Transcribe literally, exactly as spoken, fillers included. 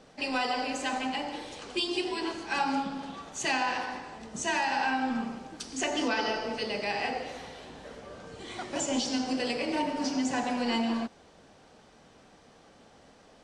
Niwala kayo sa akin at thank you po um, sa sa um, sa tiwala po talaga at pasensya na po talaga. Dami ko sinasabi mula nung